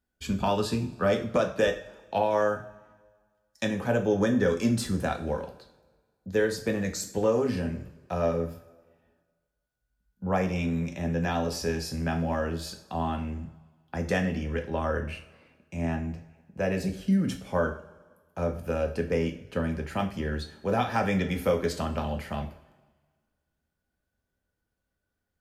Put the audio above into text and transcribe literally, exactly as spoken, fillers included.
policy, right? But that are an incredible window into that world. There's been an explosion of writing and analysis and memoirs on identity writ large. And that is a huge part of the debate during the Trump years without having to be focused on Donald Trump